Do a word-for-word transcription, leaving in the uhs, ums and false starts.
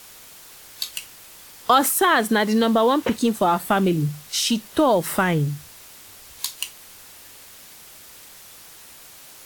Osas na the number one pikin for our family. She tall fine.